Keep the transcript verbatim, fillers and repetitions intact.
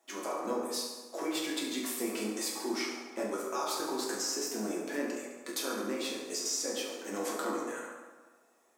Without notice, quick strategic thinking is crucial, and with obstacles consistently impending, determination is essential in overcoming them.